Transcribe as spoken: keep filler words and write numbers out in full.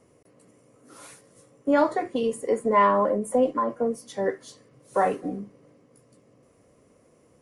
The altarpiece is now in Saint Michael's Church, Brighton.